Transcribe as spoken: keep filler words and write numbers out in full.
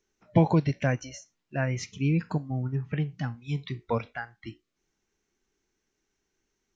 pocos detalles, la describe como un enfrentamiento importante.